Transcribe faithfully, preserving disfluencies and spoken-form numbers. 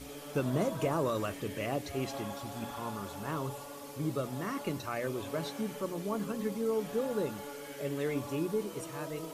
The Met Gala left a bad taste in Keke Palmer's mouth. Reba McEntire was rescued from a one hundred year old building, and Larry David is having